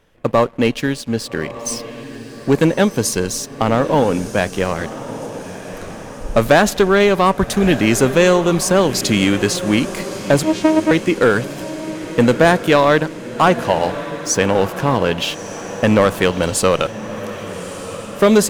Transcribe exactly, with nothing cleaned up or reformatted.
about nature's mysteries, with an emphasis on our own backyard. A vast array of opportunities avail themselves to you this week as we celebrate the earth in the backyard I call Saint Olaf College in Northfield, Minnesota. From this